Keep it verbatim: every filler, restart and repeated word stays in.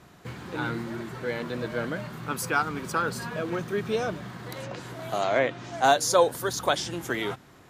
I'm Brandon, the drummer. I'm Scott, I'm the guitarist. And we're three P M. All right. Uh, so, first question for you.